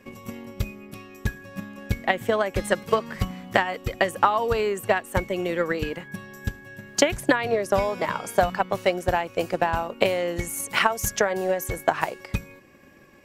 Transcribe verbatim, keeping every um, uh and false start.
I feel like it's a book that has always got something new to read. Jake's nine years old now, so a couple things that I think about is how strenuous is the hike?